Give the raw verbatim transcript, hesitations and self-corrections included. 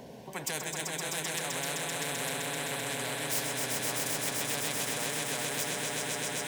पंचायतें